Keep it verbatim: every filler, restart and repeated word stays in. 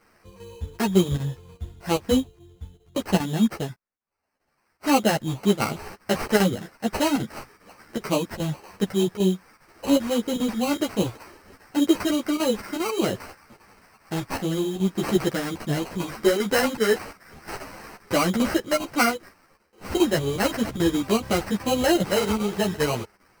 avena, healthy, Italia. How about you give us, Australia, a chance? The culture, the people, everything is wonderful. And this little guy is harmless. Actually, this is a damn snake. He's very dangerous. Don't look at me, punk. See the latest movie blockbuster for less.